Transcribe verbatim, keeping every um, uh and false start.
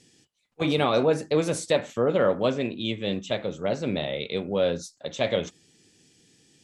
Well, you know, it was it was a step further. It wasn't even Checo's resume. It was Checo's